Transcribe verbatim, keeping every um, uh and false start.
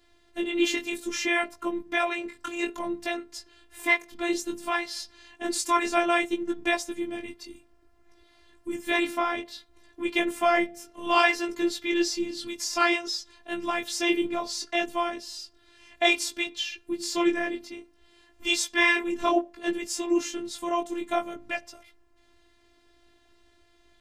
an initiative to share compelling, clear content, fact-based advice, and stories highlighting the best of humanity. With Verified, we can fight lies and conspiracies with science and life-saving advice, hate speech with solidarity, despair with hope and with solutions for how to recover better.